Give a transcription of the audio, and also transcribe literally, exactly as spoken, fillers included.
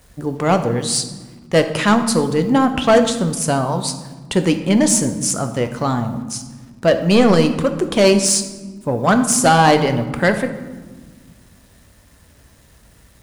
brothers, that counsel did not pledge themselves to the innocence of their clients, but merely put the case for one side in a perfect